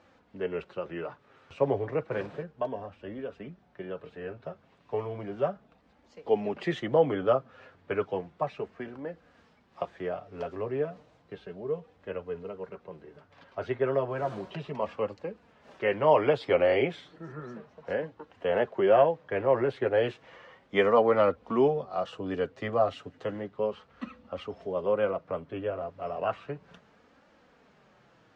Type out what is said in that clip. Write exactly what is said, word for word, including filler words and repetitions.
de nuestra ciudad. Somos un referente, vamos a seguir así, querida presidenta, con humildad, sí. con muchísima humildad, pero con paso firme hacia la gloria que seguro que nos vendrá correspondida. Así que enhorabuena, muchísima suerte, que no os lesionéis, ¿eh? tened cuidado, que no os lesionéis, y enhorabuena al club, a su directiva, a sus técnicos, a sus jugadores, a las plantillas, a la, a la base.